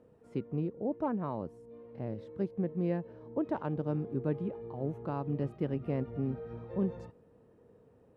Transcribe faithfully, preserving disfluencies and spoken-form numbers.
Sydney Opernhaus. Er spricht mit mir unter anderem über die Aufgaben des Dirigenten und